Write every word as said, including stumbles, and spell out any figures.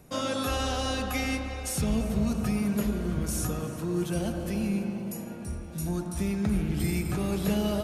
सबुदिन सबु राती मोती मिली गला।